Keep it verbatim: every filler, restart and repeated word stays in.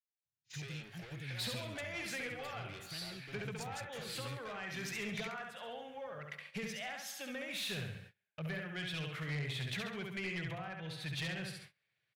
So amazing it was that the Bible summarizes in God's own work his estimation of that original creation. Turn with me in your Bibles to Genesis,